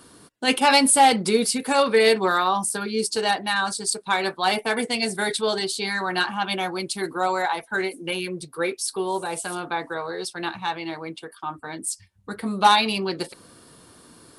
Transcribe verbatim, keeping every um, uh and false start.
Like Kevin said, due to COVID, we're all so used to that now. It's just a part of life. Everything is virtual this year. We're not having our winter grower. I've heard it named Grape School by some of our growers. We're not having our winter conference. We're combining with the